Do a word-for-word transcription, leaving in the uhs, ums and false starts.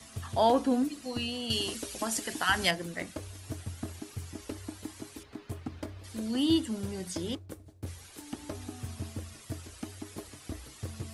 어, 도미구이. 맛있겠다. 아니야, 근데. 구이 종류지.